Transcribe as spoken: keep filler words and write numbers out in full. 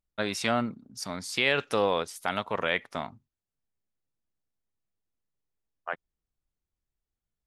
La visión son ciertos, están en lo correcto.